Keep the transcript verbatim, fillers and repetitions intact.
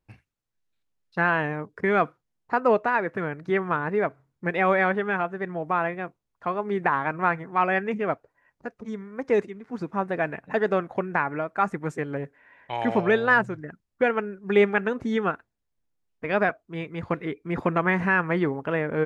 ใช่ครับคือแบบถ้าโดตาเปรียบเสมือนเกมหมาที่แบบเหมือน แอล โอ แอล ใช่ไหมครับที่เป็นโมบ้าแล้วก็เขาก็มีด่ากันว่างวาโลแรนต์นี่คือแบบถ้าทีมไม่เจอทีมที่พูดสุภาพด้วยกันเนี่ยถ้าจะโดนคนด่าไปแล้วเก้าสิบเปอร์เซ็นต์เลยอ๋คือผมเล่นล่าอสุดเนี่ยเพื่อนมันเบลมกันทั้งทีมอ่ะแต่ก็แบบมีมีคนเอกมีคนทำให้ห้ามไว้อยู่มันก็เลยเออ